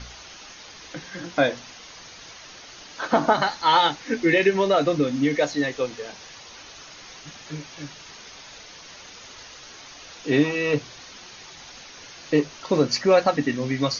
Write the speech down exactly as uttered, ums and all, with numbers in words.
はい。ああ、売れるものはどんどん入荷しないと、みたいな。えええ、今度ちくわ食べて伸びました。